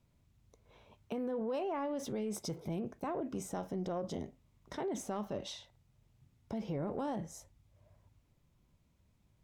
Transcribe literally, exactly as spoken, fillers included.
In the way I was raised to think, that would be self-indulgent, kind of selfish. But here it was.